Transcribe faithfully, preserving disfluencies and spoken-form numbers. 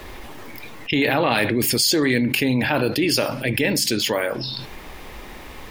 He allied with the Syrian king Hadadezer against Israel.